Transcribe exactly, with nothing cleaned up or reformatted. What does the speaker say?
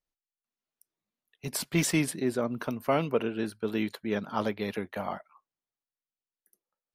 Its species is unconfirmed, but it is believed to be an alligator gar.